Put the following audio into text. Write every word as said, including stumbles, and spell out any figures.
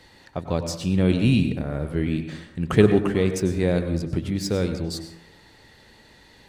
I've got Gino Lee, a very incredible creative here, who's a producer. He's also